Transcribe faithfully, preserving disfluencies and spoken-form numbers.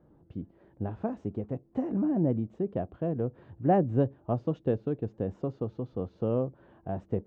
Puis l'affaire, c'est qu'il était tellement analytique après, là. Vlad disait, ah, ça, j'étais sûr que c'était ça, ça, ça, ça, ça. Euh, c'était